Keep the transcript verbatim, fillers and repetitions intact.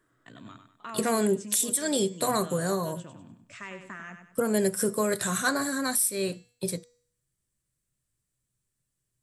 이런 기준이 있더라고요. 그러면은 그거를 다 하나하나씩 이제